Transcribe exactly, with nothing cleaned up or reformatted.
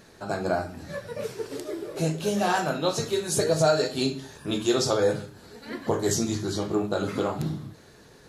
tan grande. ¿Qué, ¿Qué ganan? No sé quién esté casada de aquí, ni quiero saber, porque es indiscreción preguntarles, pero